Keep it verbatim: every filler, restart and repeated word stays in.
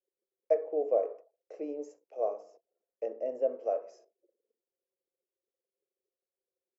Aquavite Cleans Plus and Enzyme Plus.